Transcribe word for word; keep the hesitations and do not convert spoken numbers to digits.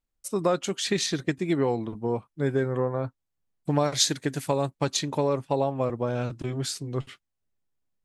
Aslında daha çok şey şirketi gibi oldu bu. Ne denir ona? Kumar şirketi falan, paçinkolar falan var bayağı duymuşsundur.